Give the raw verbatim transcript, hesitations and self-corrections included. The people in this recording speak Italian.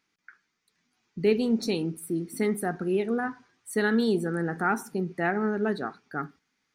De Vincenzi, senza aprirla, se la mise nella tasca interna della giacca.